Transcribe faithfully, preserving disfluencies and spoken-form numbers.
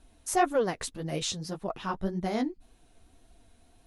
Several explanations of what happened then.